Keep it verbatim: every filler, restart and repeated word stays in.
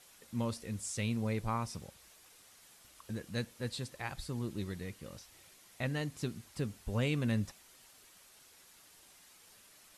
most insane way possible. That, that that's just absolutely ridiculous. And then to to blame an entire